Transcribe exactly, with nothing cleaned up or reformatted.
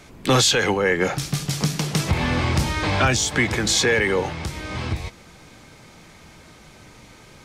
No se juega. I speak en serio.